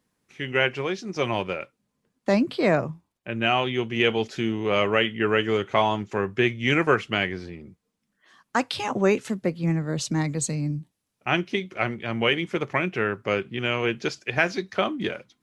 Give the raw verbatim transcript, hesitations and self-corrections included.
Congratulations on all that. Thank you. And now you'll be able to uh, write your regular column for Big Universe magazine. I can't wait for Big Universe magazine. I'm keep I'm I'm waiting for the printer, but you know, it just it hasn't come yet.